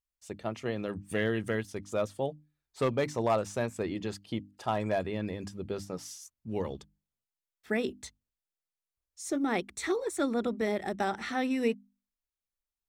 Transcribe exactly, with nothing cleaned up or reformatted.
the country, and they're very, very successful. So it makes a lot of sense that you just keep tying that in into the business world. Great. So Mike, tell us a little bit about how you